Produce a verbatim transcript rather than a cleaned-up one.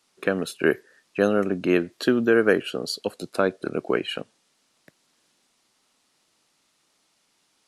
chemistry generally give two derivations of the title equation.